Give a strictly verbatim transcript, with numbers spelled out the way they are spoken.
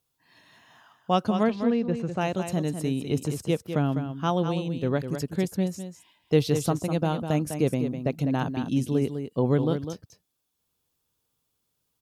While commercially, the societal tendency is to skip from Halloween directly to Christmas, there's just something about Thanksgiving that cannot be easily overlooked.